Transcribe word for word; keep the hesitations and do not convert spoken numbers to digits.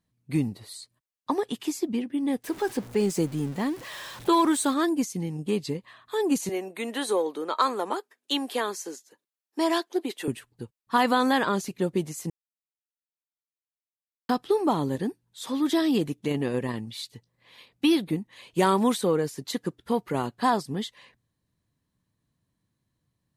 gündüz. Ama ikisi birbirine tıpatıp benzediğinden doğrusu hangisinin gece, hangisinin gündüz olduğunu anlamak imkansızdı. Meraklı bir çocuktu. Hayvanlar ansiklopedisini, kaplumbağaların solucan yediklerini öğrenmişti. Bir gün yağmur sonrası çıkıp toprağa kazmış,